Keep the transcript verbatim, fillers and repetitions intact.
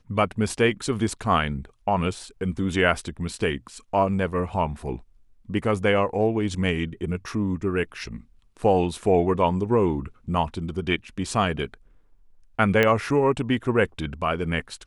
But mistakes of this kind, honest, enthusiastic mistakes, are never harmful, because they are always made in a true direction, falls forward on the road, not into the ditch beside it, and they are sure to be corrected by the next